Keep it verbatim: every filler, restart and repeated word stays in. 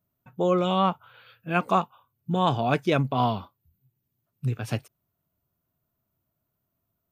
โปลอแล้วก็ม่อหอเจียมปอนี่ภาษา